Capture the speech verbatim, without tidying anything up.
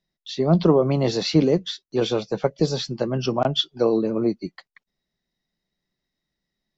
S'hi van trobar mines de sílex i els artefactes d'assentaments humans del neolític.